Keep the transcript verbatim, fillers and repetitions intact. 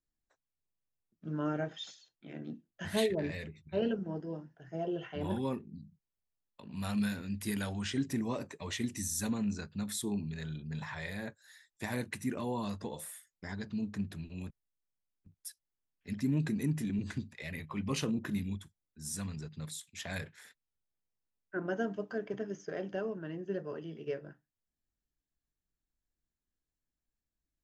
ما اعرفش يعني، مش تخيل. عارف. تخيل الموضوع، تخيل الحياة ما من. هو ما, ما انت لو شلت الوقت او شلت الزمن ذات نفسه من ال... من الحياة، في حاجات كتير قوي هتقف، في حاجات ممكن تموت. انت ممكن، انت اللي ممكن يعني كل البشر ممكن يموتوا، الزمن ذات نفسه مش عارف. عامة نفكر كده في السؤال ده، وما ننزل بقولي الإجابة.